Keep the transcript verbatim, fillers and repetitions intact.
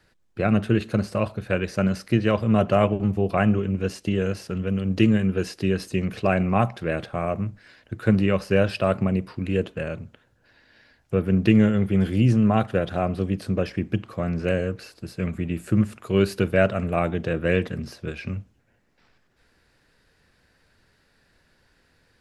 Ja, natürlich kann es da auch gefährlich sein. Es geht ja auch immer darum, worein du investierst. Und wenn du in Dinge investierst, die einen kleinen Marktwert haben, dann können die auch sehr stark manipuliert werden. Weil wenn Dinge irgendwie einen riesen Marktwert haben, so wie zum Beispiel Bitcoin selbst, das ist irgendwie die fünftgrößte Wertanlage der Welt inzwischen.